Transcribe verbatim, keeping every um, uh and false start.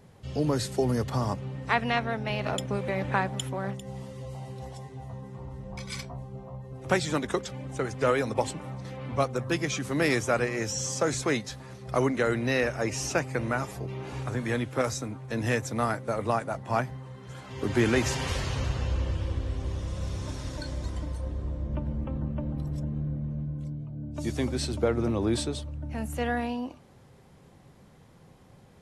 almost falling apart. I've never made a blueberry pie before. The pastry's undercooked, so it's doughy on the bottom. But the big issue for me is that it is so sweet, I wouldn't go near a second mouthful. I think the only person in here tonight that would like that pie would be Elise. Do you think this is better than Elise's? Considering